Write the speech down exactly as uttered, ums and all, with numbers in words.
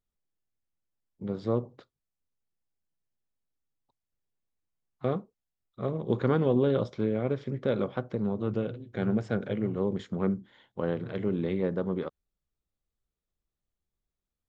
بالظبط. اه. اه وكمان والله اصل عارف انت لو حتى الموضوع ده كانوا مثلا قالوا اللي هو مش مهم، ولا قالوا اللي هي ده ما